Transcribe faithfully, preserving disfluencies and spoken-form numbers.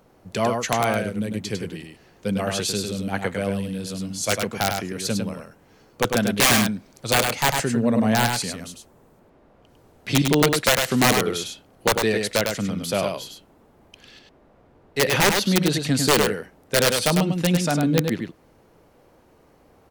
dark triad of negativity, the narcissism, Machiavellianism, psychopathy are similar. But then again, as I've captured in one of my axioms, people expect from others what they expect from themselves. It helps me to consider that if someone thinks I'm manipulative,